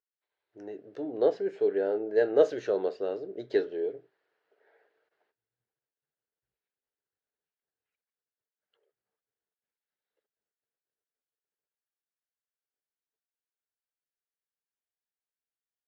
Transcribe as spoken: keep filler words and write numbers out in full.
Ne, bu nasıl bir soru yani? Yani nasıl bir şey olması lazım? İlk kez duyuyorum.